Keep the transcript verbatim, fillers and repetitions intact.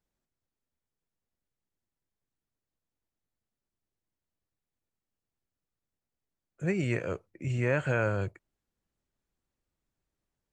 Oui, euh, hier, euh,